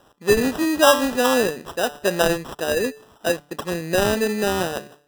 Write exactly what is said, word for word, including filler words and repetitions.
Visions of his own, just a moan's go, as between man and man.